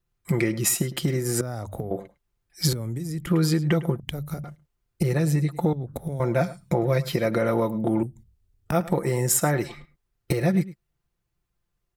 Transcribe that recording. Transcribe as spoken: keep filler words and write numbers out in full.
ng'egisiikirizzaako. Zombi zituuziddwa ku ttaka era ziriko obukonda obwa kiragala waggulu. Apo ensale erabika